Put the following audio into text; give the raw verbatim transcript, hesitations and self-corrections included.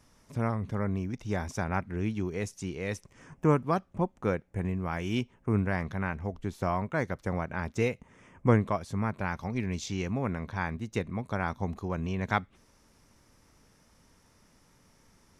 ทางธรณีวิทยาสหรัฐหรือ ยู เอส จี เอส ตรวจวัดพบเกิดแผ่นดินไหวรุนแรงขนาด หกจุดสอง ใกล้กับจังหวัดอาเจบนเกาะสุมาตราของอินโดนีเซียเมื่อวันอังคารที่เจ็ดมกราคมคือวันนี้นะครับ